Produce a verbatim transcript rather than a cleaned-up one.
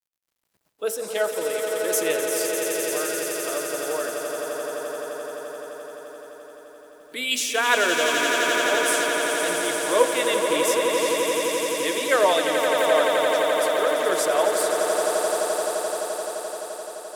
Listen carefully, for this is the word of the Lord. Be shattered, O you peoples, and be broken in pieces. Give ear, all you far countries, gird yourselves.